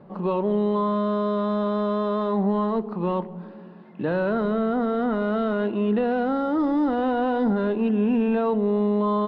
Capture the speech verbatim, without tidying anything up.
أكبر الله أكبر لا إله إلا الله.